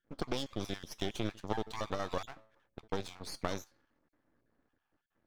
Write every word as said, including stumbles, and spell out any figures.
Muito bem, inclusive, skate a gente voltou a andar agora, depois de uns mais